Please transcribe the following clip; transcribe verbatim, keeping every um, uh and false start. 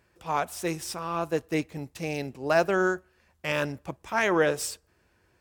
pots, they saw that they contained leather and papyrus,